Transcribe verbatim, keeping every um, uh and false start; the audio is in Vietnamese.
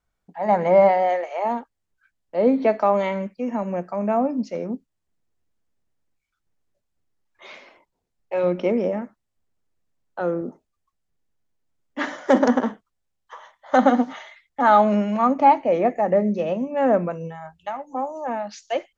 Phải làm lẹ lẹ để cho con ăn chứ không là con đói con xỉu. Ừ, kiểu vậy đó. Ừ. Không, món khác thì rất là đơn giản, đó là mình à, nấu món à, steak